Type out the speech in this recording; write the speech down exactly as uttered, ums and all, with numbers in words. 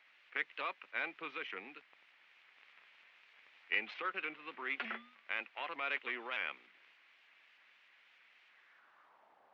picked up and positioned, inserted into the breech, and automatically rammed.